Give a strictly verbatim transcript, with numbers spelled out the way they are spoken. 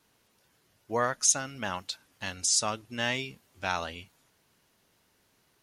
Waroksan Mount and Songnae Valley.